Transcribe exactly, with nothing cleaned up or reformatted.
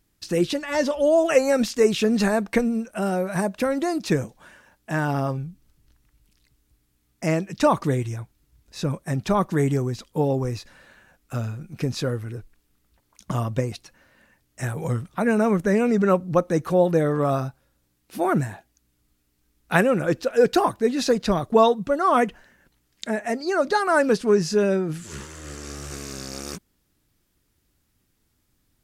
station, as all A M stations have con, uh, have turned into, um, and talk radio. So, and talk radio is always uh, conservative uh, based, uh, or I don't know if they don't even know what they call their uh, format. I don't know. It's uh, talk. They just say talk. Well, Bernard, uh, and you know, Don Imus was. Uh,